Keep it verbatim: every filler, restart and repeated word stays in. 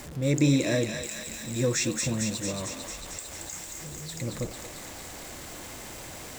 Maybe a Yoshi coin as well. Just gonna put